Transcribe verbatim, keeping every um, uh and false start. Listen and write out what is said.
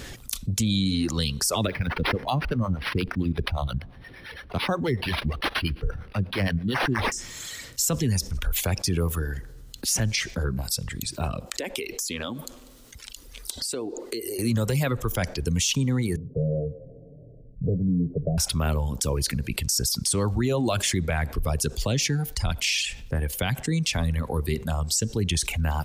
D-links, all that kind of stuff. So often on a fake Louis Vuitton, the hardware just looks cheaper. Again, this is something that's been perfected over centuries, or not centuries, uh, decades, you know? So, you know, they have it perfected. The machinery is there. They're going to use the best metal. It's always going to be consistent. So a real luxury bag provides a pleasure of touch that a factory in China or Vietnam simply just cannot